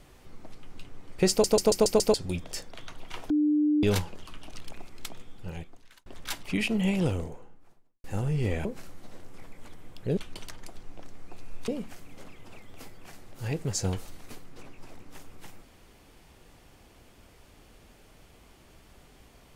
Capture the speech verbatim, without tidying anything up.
Pistol, stop, stop, stop, stop, stop. Sweet. Heal. Alright. Fusion Halo. Hell yeah. Really? Hey. I hate myself.